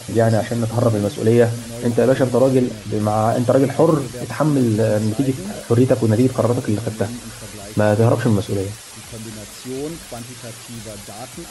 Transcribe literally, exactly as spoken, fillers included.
يعني عشان نتهرب المسؤوليه. انت يا باشا انت راجل مع انت راجل حر، اتحمل نتيجه حريتك ونتيجه قراراتك اللي خدتها، ما تهربش من المسؤوليه.